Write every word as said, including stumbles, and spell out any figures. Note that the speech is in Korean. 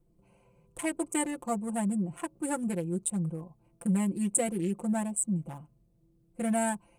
탈북자를 거부하는 학부형들의 요청으로 그만 일자를 잃고 말았습니다. 그러나